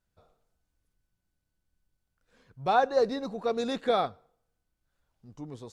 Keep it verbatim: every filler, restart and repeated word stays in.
baada ya dini kukamilika, Mtume